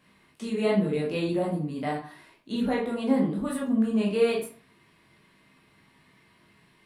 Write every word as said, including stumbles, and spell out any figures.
위한 노력의 일환입니다. 이 활동에는 호주 국민에게